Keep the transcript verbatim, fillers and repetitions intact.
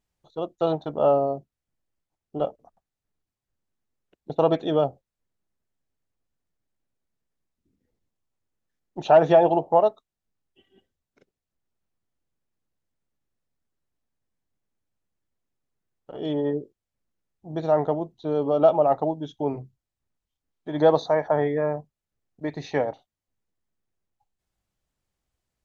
اختيارات لازم تبقى. لا. بتربط ايه بقى؟ مش عارف يعني، غلوب حمارك. إيه؟ بيت العنكبوت آه، لا، ما العنكبوت بيسكن. الإجابة الصحيحة هي بيت الشعر.